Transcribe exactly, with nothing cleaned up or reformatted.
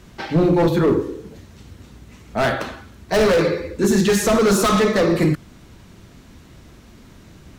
Won't go through. All right. Anyway, this is just some of the subject that we can